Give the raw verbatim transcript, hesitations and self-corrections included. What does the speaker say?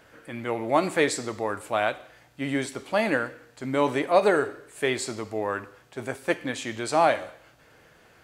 and milled one face of the board flat, you use the planer to mill the other face of the board to the thickness you desire.